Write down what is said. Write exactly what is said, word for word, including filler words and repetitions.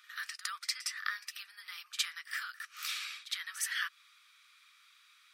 and adopted and given the name Jenna Cook. Jenna was a happy